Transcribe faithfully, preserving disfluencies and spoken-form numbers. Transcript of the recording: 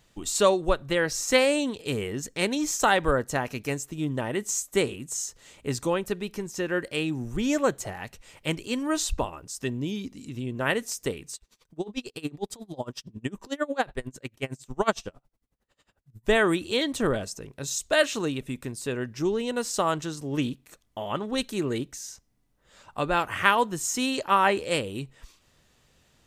So what they're saying is any cyber attack against the United States is going to be considered a real attack, and in response, the, the United States will be able to launch nuclear weapons against Russia. Very interesting, especially if you consider Julian Assange's leak on WikiLeaks about how the C I A